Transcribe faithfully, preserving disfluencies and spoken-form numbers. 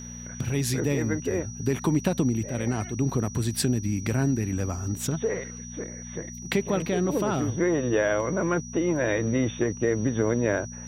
residente perché, perché, del Comitato Militare eh, NATO, dunque una posizione di grande rilevanza, sì, sì, sì. che qualche anno fa si sveglia una mattina e dice che bisogna